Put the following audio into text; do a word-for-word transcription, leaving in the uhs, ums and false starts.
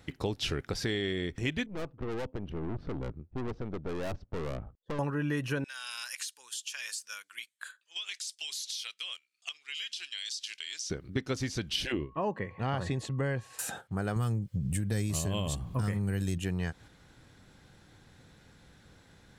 culture kasi he did not grow up in Jerusalem. He was in the diaspora. So, ang religion na uh, exposed siya is the Greek. Well, exposed siya doon. Ang religion niya is Judaism because he's a Jew. Oh, okay. Ah, okay. Since birth, malamang Judaism oh, okay. ang religion niya.